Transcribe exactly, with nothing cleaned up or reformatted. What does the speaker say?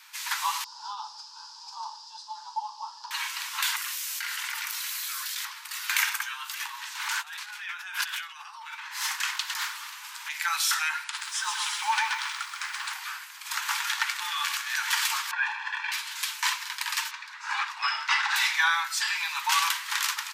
Because uh, self-supporting. Oh, yeah. Okay. There you go, sitting in the bottom.